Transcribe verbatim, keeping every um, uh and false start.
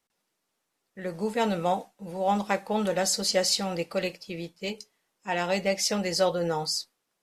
Le Gouvernement vous rendra compte de l'association des collectivités à la rédaction des ordonnances.